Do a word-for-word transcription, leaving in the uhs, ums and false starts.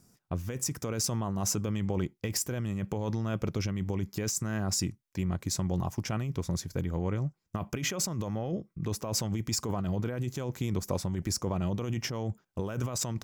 A veci, ktoré som mal na sebe, mi boli extrémne nepohodlné, pretože mi boli tesné, asi tým, aký som bol nafúčaný, to som si vtedy hovoril. No a prišiel som domov, dostal som vypiskované od riaditeľky, dostal som vypiskované od rodičov, ledva som